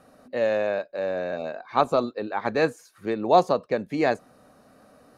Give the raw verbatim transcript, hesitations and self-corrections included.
آآ آآ حصل الأحداث في الوسط كان فيها